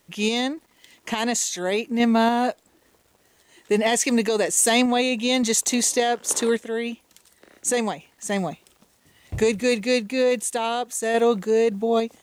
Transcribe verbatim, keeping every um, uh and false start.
again, kind of straighten him up. Then ask him to go that same way again, just two steps, two or three. Same way, same way. Good, good, good, good. Stop, settle, good boy.